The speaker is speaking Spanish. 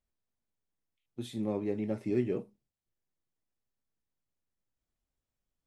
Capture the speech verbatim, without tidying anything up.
Pues si no había ni nacido yo.